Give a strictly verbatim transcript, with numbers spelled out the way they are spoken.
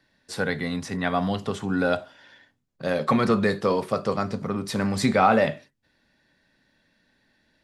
professore che insegnava molto sul, eh, come ti ho detto, ho fatto canto e produzione musicale